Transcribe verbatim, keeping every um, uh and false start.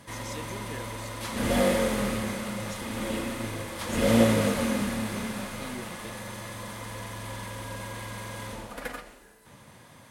Si aggiunge la possibilità